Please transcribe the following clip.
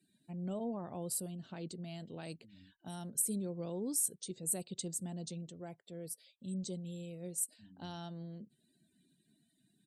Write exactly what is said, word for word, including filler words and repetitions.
I know are also in high demand, like mm. um, senior roles, chief executives, managing directors, engineers, mm. um,